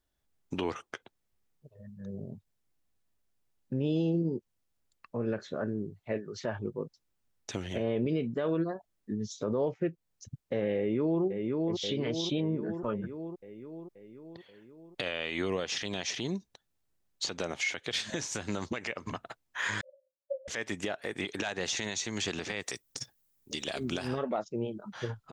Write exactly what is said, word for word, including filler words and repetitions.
دورك. آه، مين أقول لك سؤال حلو سهل برضه. تمام. آه، مين الدولة اللي استضافت آه، يورو يورو ألفين وعشرين الفاينل؟ آه يورو ألفين وعشرين. تصدق انا مش فاكر استنى لما اجمع. فاتت دي, دي لا دي ألفين وعشرين مش اللي فاتت، دي اللي من قبلها. أربع سنين أو كده.